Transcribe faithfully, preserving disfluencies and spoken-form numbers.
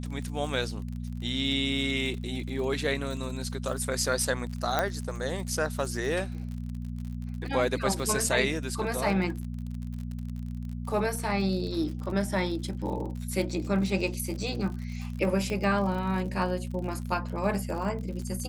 muito, muito bom mesmo. E, e, e hoje aí no, no, no escritório você vai sair muito tarde também? O que você vai fazer? Depois, não, depois não, que você sair do escritório? Como eu saí, como eu saí, como eu saí, tipo, cedinho, quando eu cheguei aqui cedinho, eu vou chegar lá em casa, tipo, umas quatro horas, sei lá, entrevista assim.